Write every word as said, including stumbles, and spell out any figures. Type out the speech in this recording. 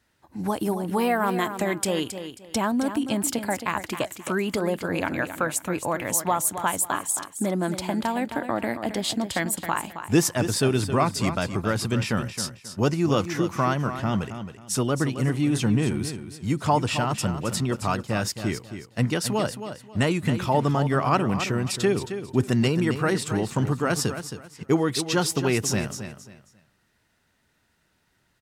what you'll wear on that third date. Download the Instacart app to get free delivery on your first three orders while supplies last. Minimum ten dollars per order. Additional terms apply. This episode is brought to you by Progressive Insurance. Whether you love true crime or comedy, celebrity interviews or news, you call the shots on what's in your podcast queue. And guess what? Now you can call them on your auto insurance too with the Name Your Price tool from Progressive. It works just the way it sounds.